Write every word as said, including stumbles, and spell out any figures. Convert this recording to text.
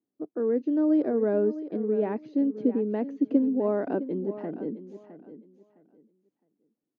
originally arose in reaction to the Mexican War of Independence.